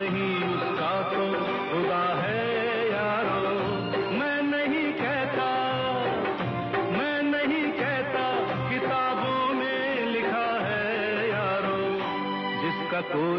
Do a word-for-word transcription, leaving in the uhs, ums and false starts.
नहीं उसका तो खुदा है यारो, मैं नहीं कहता, मैं नहीं कहता, किताबों में लिखा है यारो, जिसका कोई